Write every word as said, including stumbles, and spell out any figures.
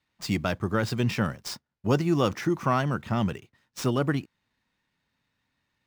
To you by Progressive Insurance. Whether you love true crime or comedy, celebrity